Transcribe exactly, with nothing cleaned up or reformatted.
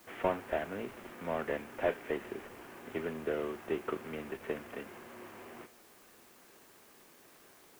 font families more than typefaces, even though they could mean the same thing.